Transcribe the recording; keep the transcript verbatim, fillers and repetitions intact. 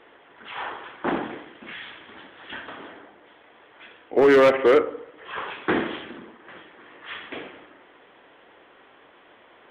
All your effort